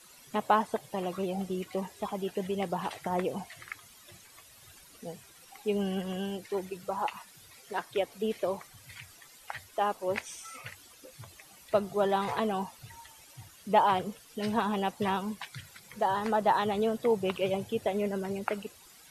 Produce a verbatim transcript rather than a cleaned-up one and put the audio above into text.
napasok talaga yan dito. Saka dito binabaha tayo. Yan. Yung tubig baha naakyat dito. Tapos pag walang ano daan, nanghahanap ng daan, madaanan yung tubig. Ayan, kita nyo naman yung tagit